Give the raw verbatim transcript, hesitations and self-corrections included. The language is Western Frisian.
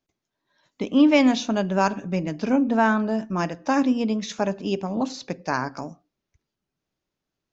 De ynwenners fan it doarp binne drok dwaande mei de tariedings foar it iepenloftspektakel.